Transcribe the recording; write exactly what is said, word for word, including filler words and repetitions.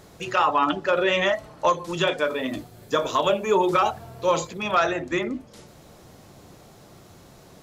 का आवाहन कर रहे हैं और पूजा कर रहे हैं। जब हवन भी होगा तो अष्टमी वाले दिन